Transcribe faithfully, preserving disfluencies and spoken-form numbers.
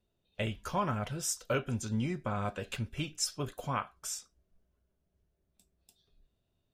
A con artist opens a new bar that competes with Quark's.